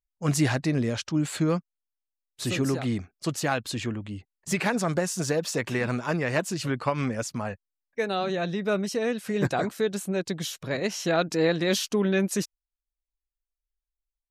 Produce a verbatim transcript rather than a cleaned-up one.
und sie hat den Lehrstuhl für Psychologie, Sozial. Sozialpsychologie. Sie kann es am besten selbst erklären. Anja, herzlich willkommen erstmal. Genau, ja, lieber Michael, vielen Dank für das nette Gespräch. Ja, der Lehrstuhl nennt sich